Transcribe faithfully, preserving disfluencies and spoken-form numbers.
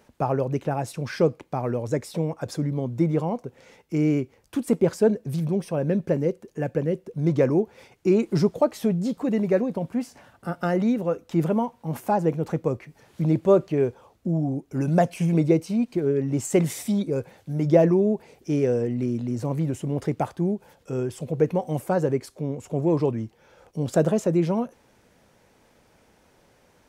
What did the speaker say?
par leurs déclarations choc, par leurs actions absolument délirantes. Et toutes ces personnes vivent donc sur la même planète, la planète mégalo. Et je crois que ce Dico des mégalos est en plus un, un livre qui est vraiment en phase avec notre époque. Une époque où le matu médiatique, les selfies mégalos et les, les envies de se montrer partout sont complètement en phase avec ce qu'on ce qu'on voit aujourd'hui. On s'adresse à des gens